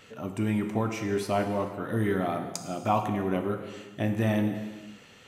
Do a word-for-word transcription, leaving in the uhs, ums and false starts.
of doing your porch or your sidewalk or, or your uh, uh, balcony or whatever, and then